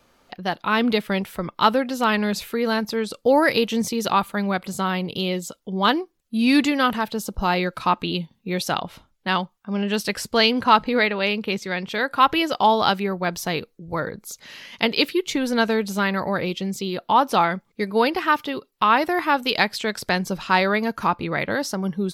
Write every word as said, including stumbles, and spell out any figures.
that I'm different from other designers, freelancers, or agencies offering web design is, one, you do not have to supply your copy yourself. Now, I'm going to just explain copy right away in case you're unsure. Copy is all of your website words. And if you choose another designer or agency, odds are you're going to have to either have the extra expense of hiring a copywriter, someone who's